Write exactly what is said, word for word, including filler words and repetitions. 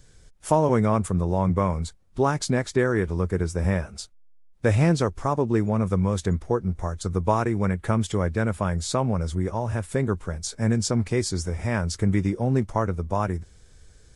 Following on from the long bones, Black's next area to look at is the hands. The hands are probably one of the most important parts of the body when it comes to identifying someone, as we all have fingerprints, and in some cases the hands can be the only part of the body